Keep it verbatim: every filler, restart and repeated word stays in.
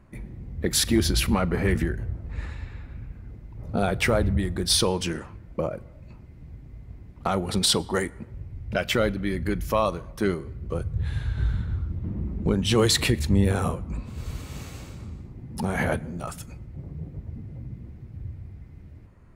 excuses for my behavior. I tried to be a good soldier, but I wasn't so great. I tried to be a good father, too, but when Joyce kicked me out, I had nothing.